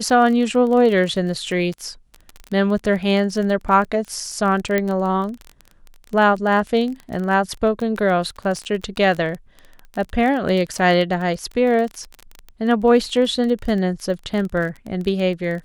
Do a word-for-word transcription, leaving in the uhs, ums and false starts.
saw unusual loiterers in the streets, men with their hands in their pockets sauntering along, loud laughing and loud-spoken girls clustered together, apparently excited to high spirits, and a boisterous independence of temper and behavior.